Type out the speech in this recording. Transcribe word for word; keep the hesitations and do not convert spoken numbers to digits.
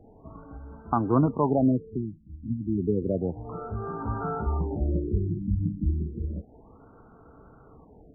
Anglone programesti di Beogradu.